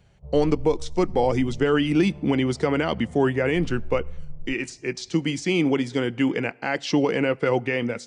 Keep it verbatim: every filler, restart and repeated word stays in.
on the books football. He was very elite when he was coming out before he got injured, but it's it's to be seen what he's going to do in an actual N F L game that's